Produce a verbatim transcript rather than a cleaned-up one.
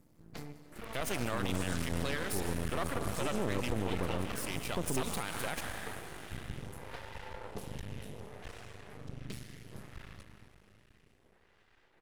Guys like Nardi and energy players, they're not going to put up crazy points to see each other. Sometimes, actually.